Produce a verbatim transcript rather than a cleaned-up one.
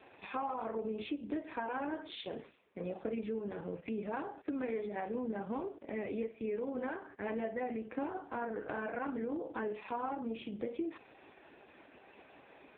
حار من شدة حرارة الشمس، يعني يخرجونه فيها ثم يجعلونهم يسيرون على ذلك الرمل الحار من شدة